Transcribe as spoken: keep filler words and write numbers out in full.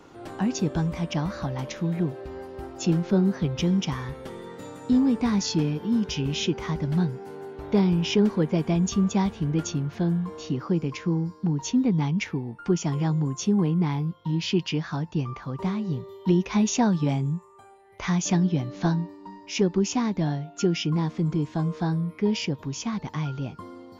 而且帮他找好了出路。秦风很挣扎，因为大学一直是他的梦。但生活在单亲家庭的秦风体会得出母亲的难处，不想让母亲为难，于是只好点头答应离开校园，他乡远方。舍不下的就是那份对芳芳割舍不下的爱恋。